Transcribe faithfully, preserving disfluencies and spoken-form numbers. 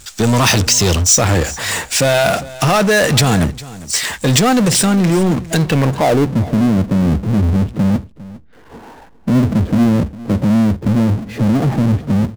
بمراحل كثيرة. صحيح. فهذا جانب. الجانب الثاني، اليوم أنت ملقى عليك مسؤولية عندك مسؤولية تجاه شرائح المجتمع